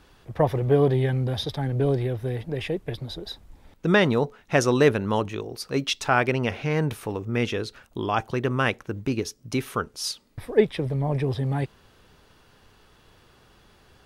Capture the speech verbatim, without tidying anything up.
the profitability and the sustainability of their, their sheep businesses. The manual has eleven modules, each targeting a handful of measures likely to make the biggest difference. For each of the modules we make